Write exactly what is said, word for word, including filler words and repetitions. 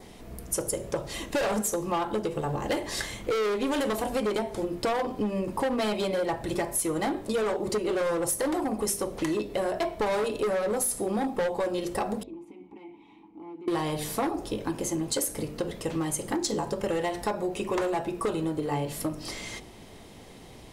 sozzetto, però insomma lo devo lavare. E vi volevo far vedere appunto mh, come viene l'applicazione. Io lo, lo, lo stendo con questo qui eh, e poi eh, lo sfumo un po' con il kabuki sempre eh, della Elf, che anche se non c'è scritto perché ormai si è cancellato, però era il kabuki quello là piccolino della Elf.